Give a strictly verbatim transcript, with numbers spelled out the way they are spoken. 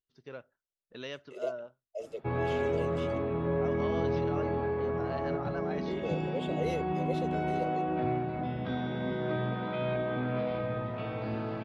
افتكرها، اللي هي بتبقى قصدك جي اي جي. اه اه جي اي، هي معايا انا معلقه معايا جي. ايوه يا باشا، عيب يا باشا، دي دي